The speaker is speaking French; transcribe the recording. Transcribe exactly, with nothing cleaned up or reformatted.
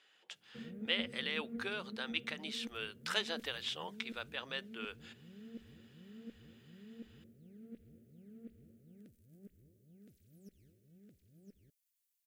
Mais elle est au cœur d'un mécanisme très intéressant qui va permettre de...